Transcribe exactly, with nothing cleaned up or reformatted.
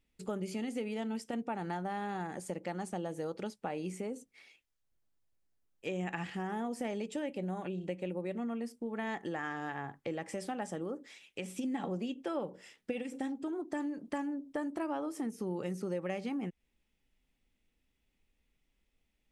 condiciones de vida no están para nada cercanas a las de otros países. Eh, ajá, o sea, el hecho de que no, de que el gobierno no les cubra la, el acceso a la salud es inaudito, pero están como tan, tan, tan trabados en su, en su debraye mental.